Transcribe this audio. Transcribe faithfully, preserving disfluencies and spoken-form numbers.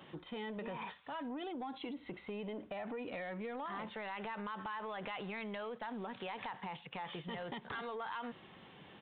ten, because yes. God really wants you to succeed in every area of your life. That's right. I got my Bible. I got your notes. I'm lucky I got Pastor Kathy's notes. I'm a, I'm